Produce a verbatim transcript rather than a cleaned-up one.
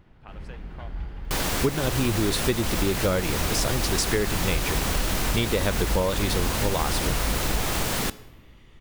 Would not he who is fitted to be a guardian, besides the spirit of nature, need to have the qualities of a philosopher?